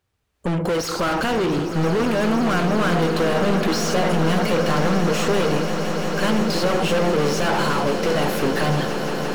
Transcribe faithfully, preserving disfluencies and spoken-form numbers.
Omukwezi kwa kabiri nibwo nyowe n'omwana wangye turaba nitwisa emyaka etaano omu bushwere kandi tuza kujaguuriza aha hoteri Africana.